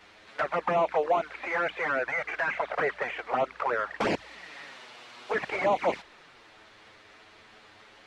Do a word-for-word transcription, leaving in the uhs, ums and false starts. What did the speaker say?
November Alpha one, Sierra Sierra, the International Space Station, loud and clear. Whiskey Alpha